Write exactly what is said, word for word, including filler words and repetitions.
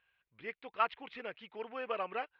Break তো কাজ করছে না, কি করবো এবার আমরা?